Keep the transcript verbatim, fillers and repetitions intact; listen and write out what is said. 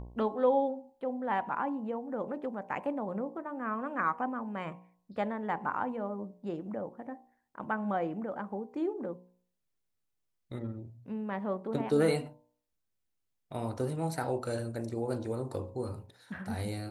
Được luôn, chung là bỏ gì vô cũng được. Nói chung là tại cái nồi nước của nó ngon, nó ngọt lắm ông mà, cho nên là bỏ vô gì cũng được hết đó. Ông ăn mì cũng được, ăn hủ tiếu cũng được. Ừ. Ừ, mà thường tôi tôi, hay tôi ăn. thấy ờ, tôi thấy món sao ok hơn canh chua canh chua nó cực quá à. Tại